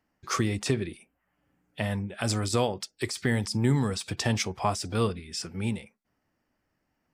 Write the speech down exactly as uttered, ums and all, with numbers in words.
creativity, and as a result, experience numerous potential possibilities of meaning.